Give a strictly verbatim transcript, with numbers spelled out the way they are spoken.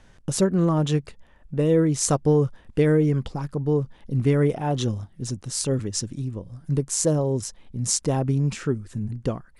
A certain logic, very supple, very implacable, and very agile, is at the service of evil, and excels in stabbing truth in the dark.